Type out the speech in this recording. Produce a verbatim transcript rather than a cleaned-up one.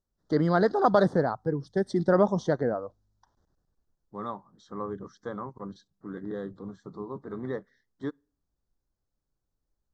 Que mi maleta no aparecerá, pero usted sin trabajo se ha quedado. Bueno, eso lo dirá usted, ¿no? Con esa chulería y con eso todo. Pero mire, yo